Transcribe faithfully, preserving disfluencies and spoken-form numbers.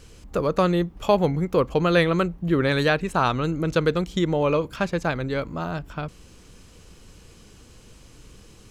แต่ว่าตอนนี้พ่อผมเพิ่งตรวจพบมะเร็งแล้วมันอยู่ในระยะที่สามแล้วมันจำเป็นต้องคีโมแล้วค่าใช้จ่ายมันเยอะมากครับ